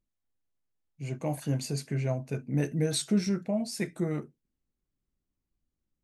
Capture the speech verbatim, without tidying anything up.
Je confirme, c'est ce que j'ai en tête. Mais mais ce que je pense, c'est que